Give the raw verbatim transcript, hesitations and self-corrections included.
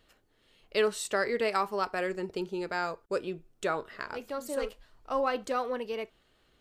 It'll start your day off a lot better than thinking about what you don't have. Like, don't say, so, like, oh, I don't want to get a